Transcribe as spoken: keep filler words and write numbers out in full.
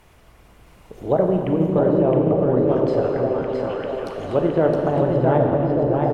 What are we doing for ourselves before sunset? What is our plan tonight?